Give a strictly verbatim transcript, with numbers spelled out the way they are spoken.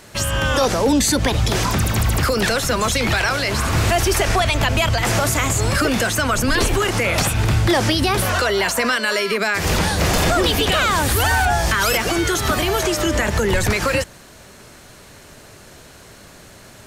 Todo un super equipo. Juntos somos imparables. Así se pueden cambiar las cosas. Juntos somos más fuertes. ¿Lo pillas? Con la semana Ladybug. ¡Unificaos! Ahora juntos podremos disfrutar con los mejores...